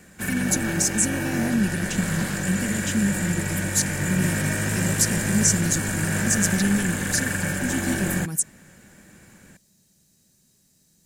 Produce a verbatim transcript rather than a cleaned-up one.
Financovaný z azylového, migračního a integračního fondu Evropské unie. Evropská komise nezodpovídá za zveřejnění obsahu a užití informací.